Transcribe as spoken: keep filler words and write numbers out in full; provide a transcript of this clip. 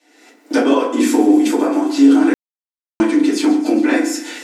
D'abord, il faut, il faut pas mentir, hein, la question est une question complexe.